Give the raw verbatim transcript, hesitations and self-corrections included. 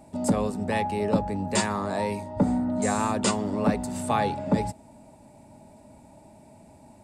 Toes and back it up and down, ayy. Y'all don't like to fight, makes